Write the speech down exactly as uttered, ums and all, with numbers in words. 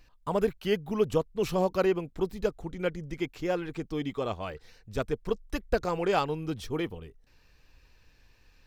আমাদের কেকগুলো যত্ন সহকারে এবং প্রতিটা খুঁটিনাটির দিকে খেয়াল রেখে তৈরি করা হয়, যাতে প্রত্যেকটা কামড়ে আনন্দ ঝরে পড়ে।